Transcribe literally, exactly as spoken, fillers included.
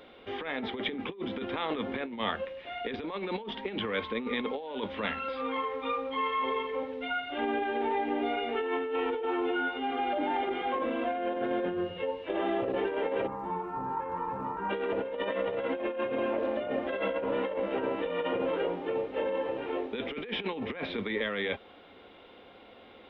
France, which includes the town of Penmark, is among the most interesting in all of France. The traditional dress of the area